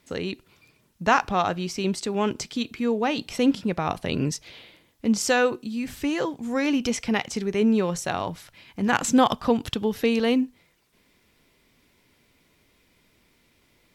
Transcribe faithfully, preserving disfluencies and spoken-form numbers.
sleep, that part of you seems to want to keep you awake thinking about things. And so you feel really disconnected within yourself, and that's not a comfortable feeling.